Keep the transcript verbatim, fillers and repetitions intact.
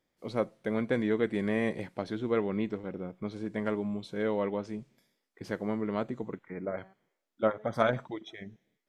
O sea, tengo entendido que tiene espacios súper bonitos, ¿verdad? No sé si tenga algún museo o algo así que sea como emblemático, porque la vez, la vez pasada escuché.